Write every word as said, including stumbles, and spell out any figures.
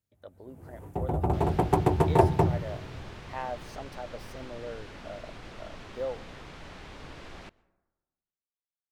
the blueprint for the home is to try to have some type of similar uh, uh, built